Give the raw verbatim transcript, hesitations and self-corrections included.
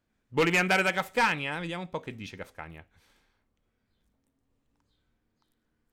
Volevi andare da Kafkania? Vediamo un po' che dice Kafkania.